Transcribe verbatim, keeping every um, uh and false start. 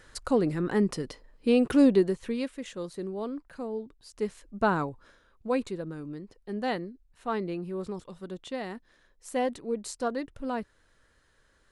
As Collingham entered, he included the three officials in one cold, stiff bow, waited a moment, and then, finding he was not offered a chair, said with studied politeness,